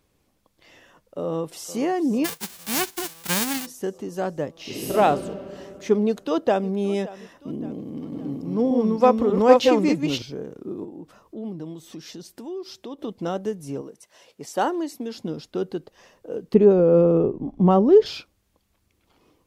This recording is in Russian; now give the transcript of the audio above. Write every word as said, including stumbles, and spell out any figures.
Все они с этой задачей сразу. Причем никто там не... Ну, ну, вопрос, ну очевидно же умному существу, что тут надо делать. И самое смешное, что этот трё... малыш,